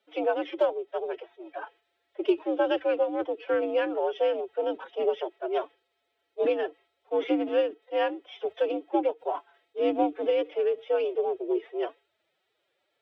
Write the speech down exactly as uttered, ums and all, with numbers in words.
생각을 시도하고 있다고 밝혔습니다. 특히 군사적 회공을 도출하기 위한 러시아의 목표는 바뀐 것이 없다며 우리는 도시들에 대한 지속적인 포격과 일부 부대의 재배치와 이동을 보고 있으며